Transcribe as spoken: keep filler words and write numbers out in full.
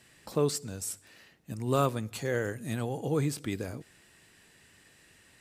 closeness and love and care, and it will always be that.